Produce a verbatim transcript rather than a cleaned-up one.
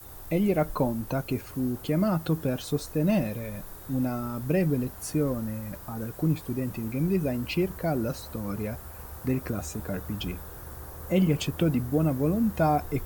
Egli racconta che fu chiamato per sostenere una breve lezione ad alcuni studenti di game design circa la storia del Classic R P G. Egli accettò di buona volontà e